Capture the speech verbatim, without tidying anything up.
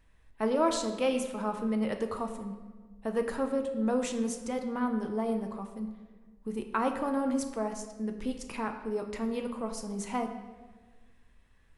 Alyosha gazed for half a minute at the coffin, at the covered, motionless dead man that lay in the coffin, with the icon on his breast and the peaked cap with the octangular cross on his head.